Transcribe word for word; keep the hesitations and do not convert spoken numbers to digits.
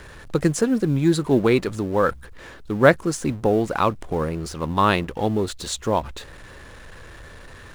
But consider the musical weight of the work, the recklessly bold outpourings of a mind almost distraught.